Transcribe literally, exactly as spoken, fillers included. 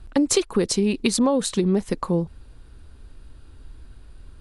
Antiquity is mostly mythical.